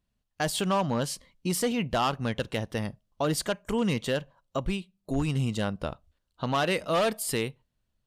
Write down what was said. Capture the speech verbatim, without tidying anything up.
Astronomers इसे ही dark matter कहते हैं और इसका ट्रू नेचर अभी कोई नहीं जानता। हमारे अर्थ से